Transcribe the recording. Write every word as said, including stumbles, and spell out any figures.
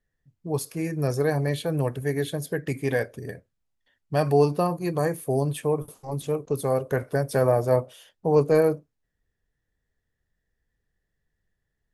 उसकी नजरें हमेशा नोटिफिकेशंस पे टिकी रहती है। मैं बोलता हूँ कि भाई फोन छोड़, फोन छोड़, कुछ और करते हैं, चल आ जा। वो बोलता है